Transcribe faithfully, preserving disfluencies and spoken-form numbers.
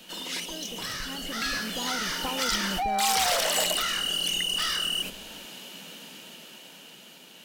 Anxiety followed him with their eyes.